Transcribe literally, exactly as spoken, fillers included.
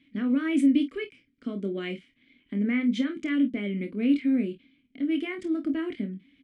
"Now rise and be quick," called the wife, and the man jumped out of bed in a great hurry, and began to look about him.